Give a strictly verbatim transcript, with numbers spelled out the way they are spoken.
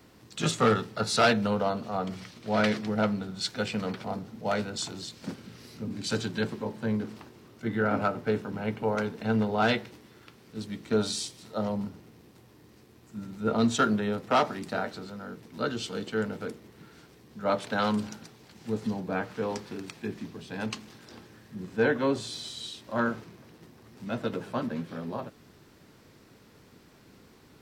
Just for a side note on, on why we're having a discussion on, on why this is going to be such a difficult thing to figure out how to pay for mag chloride and the like, is because um, the uncertainty of property taxes in our legislature, and if it drops down with no backfill to fifty percent, there goes our method of funding for a lot of